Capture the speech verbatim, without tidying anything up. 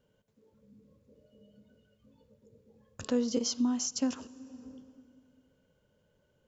кто здесь мастер